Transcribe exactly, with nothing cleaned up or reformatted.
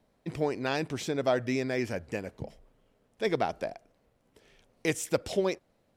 nine point nine percent of our D N A is identical. Think about that. It's the zero point